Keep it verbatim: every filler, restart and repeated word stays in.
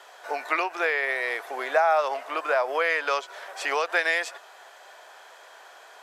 Un club de jubilados, un club de abuelos, si vos tenés